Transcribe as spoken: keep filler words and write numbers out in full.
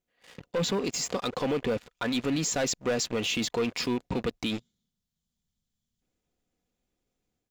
Also, it is not uncommon to have unevenly sized breasts when she is going through puberty.